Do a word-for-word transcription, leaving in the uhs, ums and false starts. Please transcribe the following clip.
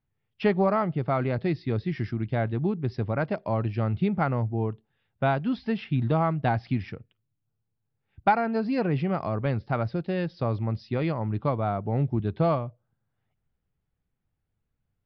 چه گوارا هم که فعالیت‌های سیاسیش رو شروع کرده بود به سفارت آرژانتین پناه برد و دوستش هیلدا هم دستگیر شد. براندازی رژیم آربنز توسط سازمان سیای آمریکا و با اون کودتا